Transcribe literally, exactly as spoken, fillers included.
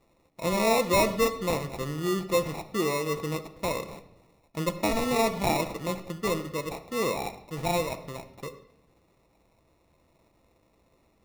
On all Broadgate Mansion used as a school was in its place, and the fine old house it must have been to go to school, as I recollect it.